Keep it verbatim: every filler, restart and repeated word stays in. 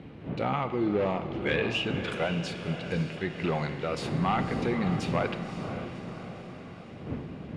darüber, welche Trends und Entwicklungen das Marketing in zweiter